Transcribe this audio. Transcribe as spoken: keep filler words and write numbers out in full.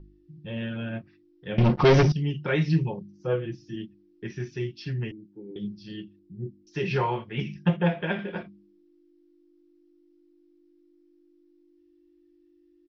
É, é uma coisa que me traz de volta, sabe? Esse, esse sentimento aí de, de ser jovem.